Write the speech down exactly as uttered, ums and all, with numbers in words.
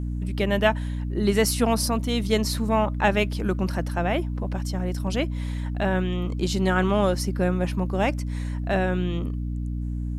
du Canada, les assurances santé viennent souvent avec le contrat de travail pour partir à l'étranger. Euh, et généralement, c'est quand même vachement correct. Euh,